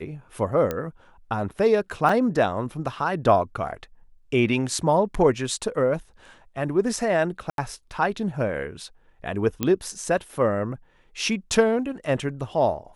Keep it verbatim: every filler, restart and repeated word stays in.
for her, Anthea climbed down from the high dog-cart, aiding small Porges to earth, and with his hand clasped tight in hers, and with lips set firm, she turned and entered the hall.